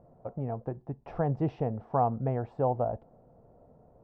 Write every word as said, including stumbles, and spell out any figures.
you know, the, the transition from Mayor Silva